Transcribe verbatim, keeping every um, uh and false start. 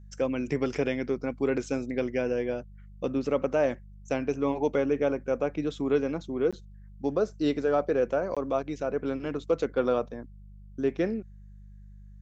इसका मल्टीपल करेंगे तो इतना पूरा डिस्टेंस निकल के आ जाएगा। और दूसरा पता है, साइंटिस्ट लोगों को पहले क्या लगता था कि जो सूरज है ना, सूरज वो बस एक जगह पे रहता है और बाकी सारे प्लेनेट उसका चक्कर लगाते हैं। लेकिन